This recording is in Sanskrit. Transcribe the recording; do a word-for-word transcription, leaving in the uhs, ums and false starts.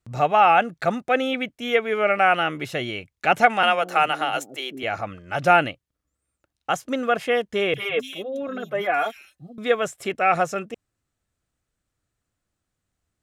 भवान् कम्पनीवित्तीयविवरणानां विषये कथम् अनवधानः अस्ति इति अहं न जाने। अस्मिन् वर्षे ते पूर्णतया अव्यवस्थिताः सन्ति।